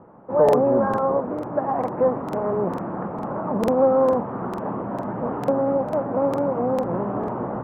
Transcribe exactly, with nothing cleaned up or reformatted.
When I'll be back again.